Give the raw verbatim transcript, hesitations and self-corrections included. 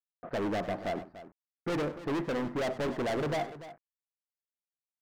cavidad basal. Pero se diferencia porque la verba